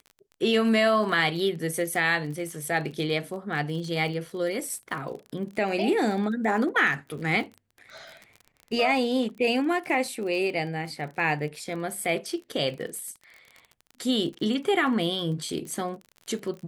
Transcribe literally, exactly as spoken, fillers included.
E o meu marido, você sabe, não sei se você sabe, que ele é formado em engenharia florestal. Então ele ama andar no mato, né? E aí tem uma cachoeira na Chapada que chama Sete Quedas, que literalmente são tipo